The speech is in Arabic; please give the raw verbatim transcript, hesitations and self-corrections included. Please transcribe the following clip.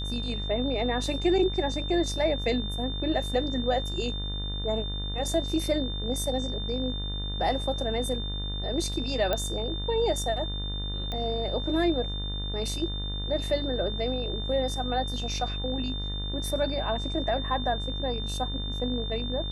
كتير، فاهم يعني؟ عشان كده يمكن عشان كده مش لاقيه فيلم، فاهم؟ كل الافلام دلوقتي ايه يعني؟ مثلا في فيلم لسه نازل قدامي، بقاله فتره نازل، آه، مش كبيره بس يعني كويسه. مم. آه، اوبنهايمر. ماشي. ده الفيلم اللي قدامي وكل الناس عماله ترشحهولي واتفرجي. على فكره انت اول حد على فكره يرشح لي الفيلم الغريب ده.